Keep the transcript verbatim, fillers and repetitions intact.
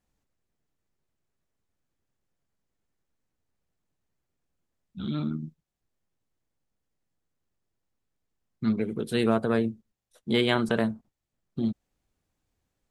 हम्म। बिल्कुल सही बात है भाई। यही आंसर है। हम्म।